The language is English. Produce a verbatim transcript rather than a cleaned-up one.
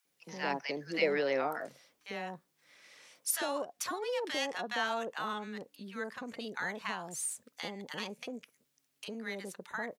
exactly who, who they really are. Yeah. So tell me a bit about um, your company, Art House, and, and I think Ingrid is a part